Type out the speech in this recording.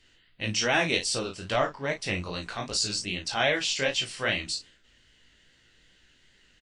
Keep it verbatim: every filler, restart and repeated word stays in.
and drag it so that the dark rectangle encompasses the entire stretch of frames.